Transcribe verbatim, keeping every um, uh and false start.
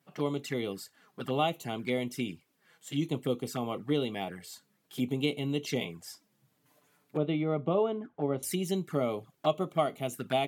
outdoor materials with a lifetime guarantee, so you can focus on what really matters, keeping it in the chains. Whether you're a Bowen or a seasoned pro, Upper Park has the bag